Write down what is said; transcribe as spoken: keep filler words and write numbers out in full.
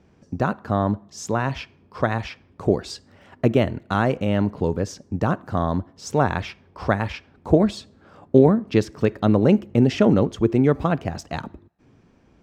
dot com slash crash course. Again, I am Clovis dot com slash crash course, or just click on the link in the show notes within your podcast app.